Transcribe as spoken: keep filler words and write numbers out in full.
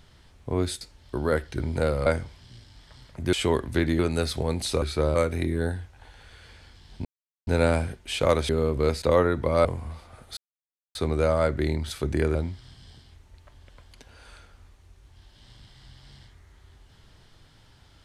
Always erecting. Uh, I did a short video in this one side here. Then I shot a show of us started by some of the I-beams for the other end.